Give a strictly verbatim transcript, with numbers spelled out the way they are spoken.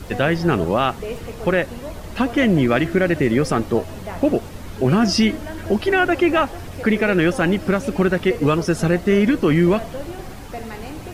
で大事なのは、これ他県に割り振られている予算とほぼ同じ、沖縄だけが国からの予算にプラスこれだけ上乗せされているというわ